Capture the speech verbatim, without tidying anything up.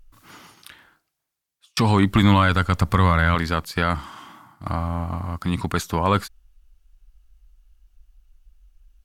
z čoho vyplynula aj taká tá prvá realizácia knihkupectvo Alex.